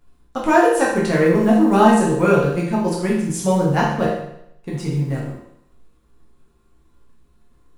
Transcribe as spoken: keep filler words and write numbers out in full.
A private secretary will never rise in the world and make couples great and small in that way, continued Neville.